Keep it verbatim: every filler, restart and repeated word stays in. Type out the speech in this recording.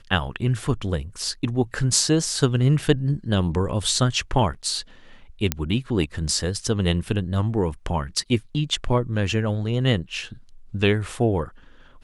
out in foot lengths, it will consist of an infinite number of such parts. It would equally consist of an infinite number of parts if each part measured only an inch. Therefore,